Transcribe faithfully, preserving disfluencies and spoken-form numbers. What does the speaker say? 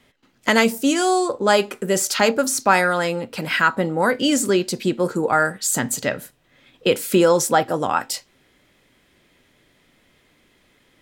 And I feel like this type of spiraling can happen more easily to people who are sensitive. It feels like a lot.